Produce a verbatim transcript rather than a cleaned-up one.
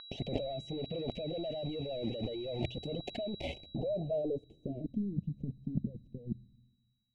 Ja sam od prvog programa radio Beograda i ovom četvrtka do dvanaest sati u četvrtku.